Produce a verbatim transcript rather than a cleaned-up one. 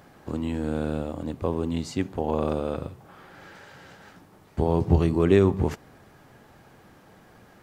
Venu, euh, on n'est pas venu ici pour, euh, pour, pour rigoler ou pour